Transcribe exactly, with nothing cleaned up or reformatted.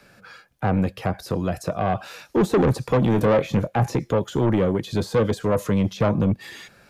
and the capital letter R. Also want to point you in the direction of Attic Box Audio, which is a service we're offering in Cheltenham,